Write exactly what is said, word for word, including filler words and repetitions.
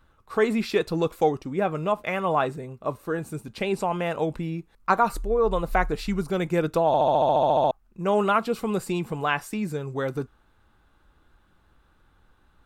Crazy shit to look forward to. We have enough analyzing of, for instance, the Chainsaw Man O P. I got spoiled on the fact that she was going to get a doll. No, not just from the scene from last season where the